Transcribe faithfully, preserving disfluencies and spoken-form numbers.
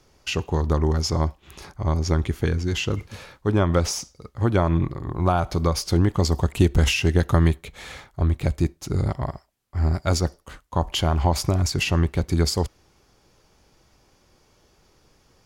sokoldalú ez a, az önkifejezésed. Hogyan, vesz, hogyan látod azt, hogy mik azok a képességek, amik, amiket itt a, ezek kapcsán használsz, és amiket így a szoftver